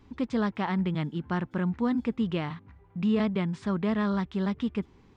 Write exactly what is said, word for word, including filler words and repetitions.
kecelakaan dengan ipar perempuan ketiga, dia dan saudara laki-laki ketiga